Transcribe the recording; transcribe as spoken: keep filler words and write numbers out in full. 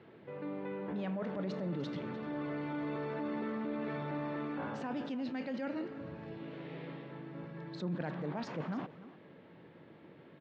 mi amor por esta industria. ¿Sabe quién es Michael Jordan? Es un crack del básquet, ¿no?